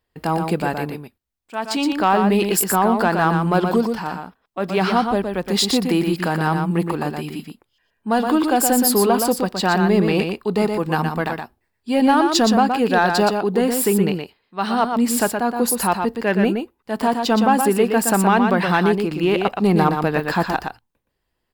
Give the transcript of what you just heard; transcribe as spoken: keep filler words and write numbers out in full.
मान्यताओं के बारे में। प्राचीन काल में इस गांव का नाम मरगुल था और यहाँ पर प्रतिष्ठित देवी का नाम मृकुला देवी। मरगुल का सन सोलह सौ पचानवे में उदयपुर नाम पड़ा। यह नाम चंबा के राजा उदय सिंह ने वहां अपनी सत्ता को स्थापित करने तथा चंबा जिले का सम्मान बढ़ाने के लिए अपने नाम पर रखा था।